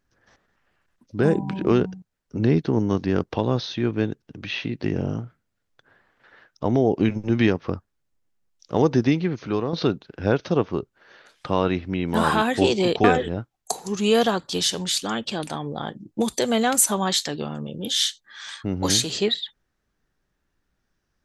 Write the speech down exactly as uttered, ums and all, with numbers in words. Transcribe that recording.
Ve o, Aa, neydi onun adı ya? Palacio ben bir şeydi ya. Ama o ünlü bir yapı. Ama dediğin gibi Floransa her tarafı tarih, ya mimari, her yeri korku yer ya. koruyarak yaşamışlar ki adamlar. Muhtemelen savaş da görmemiş Hı o hı. şehir.